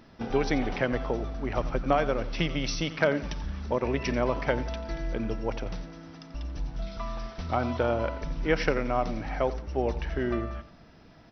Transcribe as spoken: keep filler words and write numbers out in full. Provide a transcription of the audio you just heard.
Dosing the chemical, we have had neither a T V C count or a Legionella count in the water. And uh, Ayrshire and Arran Health Board, who